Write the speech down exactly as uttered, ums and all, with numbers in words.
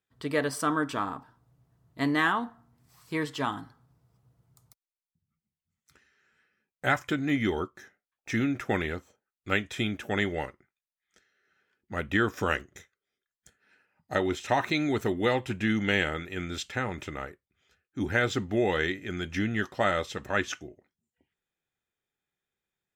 to get a summer job. And now, here's John. Afton, New York, June twentieth, nineteen twenty-one. My dear Frank, I was talking with a well-to-do man in this town tonight who has a boy in the junior class of high school.